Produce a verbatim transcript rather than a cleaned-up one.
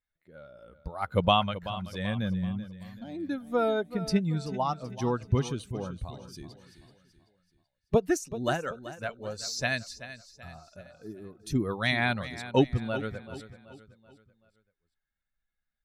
uh, Barack Obama comes in and kind of uh, continues a lot of George Bush's foreign policies. But this letter that was sent uh, uh, to Iran, or this open letter that was